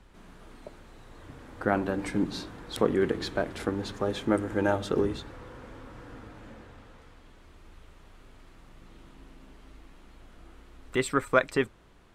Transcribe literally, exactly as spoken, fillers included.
Grand entrance. It's what you would expect from this place, from everything else at least. This reflective